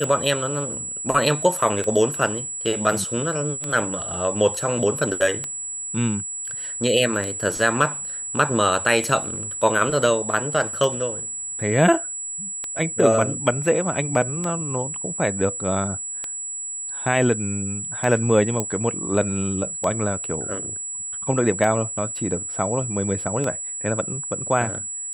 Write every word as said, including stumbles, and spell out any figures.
Thì bọn em nó bọn em quốc phòng thì có bốn phần ấy, thì bắn Ừ. súng nó nằm ở một trong bốn phần đấy. Ừ. Như em này thật ra mắt mắt mờ tay chậm, có ngắm được đâu, bắn toàn không thôi. Thế á? Anh tưởng bắn Vâng. bắn dễ mà, anh bắn nó, nó cũng phải được ờ, hai lần hai lần mười, nhưng mà cái một lần lận của anh là kiểu Ừ. không được điểm cao đâu, nó chỉ được sáu thôi, mười mười sáu như vậy, thế là vẫn vẫn qua. À.